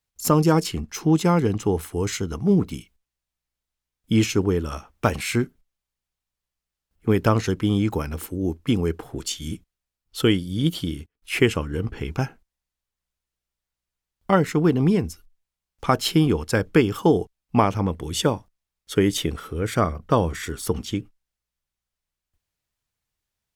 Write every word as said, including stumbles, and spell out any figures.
丧家请出家人做佛事的目的，一是为了办尸，因为当时殡仪馆的服务并未普及，所以遗体缺少人陪伴；二是为了面子，怕亲友在背后骂他们不孝，所以请和尚道士诵经。